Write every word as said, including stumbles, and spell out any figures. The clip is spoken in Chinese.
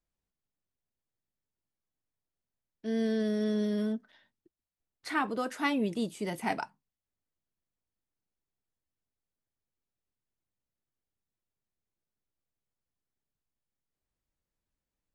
嗯，差不多川渝地区的菜吧。